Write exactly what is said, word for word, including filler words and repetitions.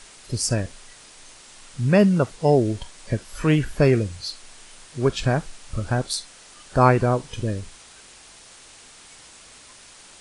to say, men of old had three failings, which have, perhaps, died out today.